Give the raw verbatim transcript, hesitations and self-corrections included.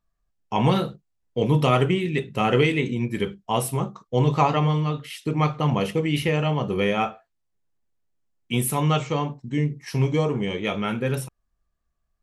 Ama onu darbeyle, darbeyle indirip asmak onu kahramanlaştırmaktan başka bir işe yaramadı veya insanlar şu an bugün şunu görmüyor. Ya Menderes